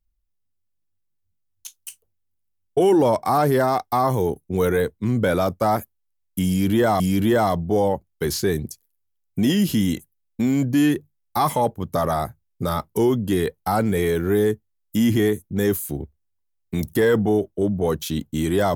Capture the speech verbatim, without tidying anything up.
Ụlọ ahịa ahụ nwere mbelata iri abụọ pasentị n'ihi ndị ahọpụtara n'oge a na-ere ihe n'efu, nke bụ ụbọchị iri abụọ